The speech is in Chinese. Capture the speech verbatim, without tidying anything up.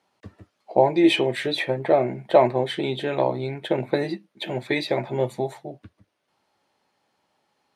皇帝手持权杖，杖头是一只老鹰，正飞正飞向他们夫妇。